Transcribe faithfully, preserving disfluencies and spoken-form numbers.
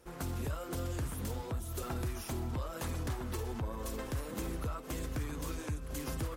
Пьяная злость, стоишь у моего дома. Никак не привыкнешь, что